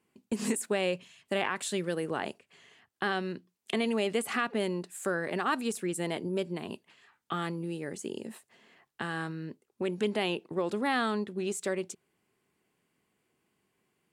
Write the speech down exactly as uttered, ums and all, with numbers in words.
in this way that I actually really like. Um, and anyway, this happened for an obvious reason at midnight on New Year's Eve. Um, when midnight rolled around, we started to